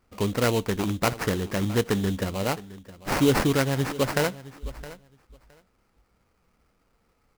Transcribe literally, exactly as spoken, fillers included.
kontrabotere inpartzial eta independentea bada, zu ez urrara bizkoa zara?